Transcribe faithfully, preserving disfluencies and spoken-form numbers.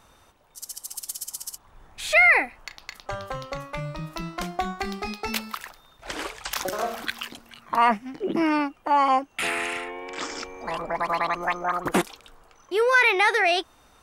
Sure. You want another egg?